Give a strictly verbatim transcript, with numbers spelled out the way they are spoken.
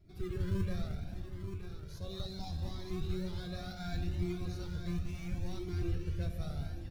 صلى الله عليه وعلى آله وصحبه ومن اقتفى.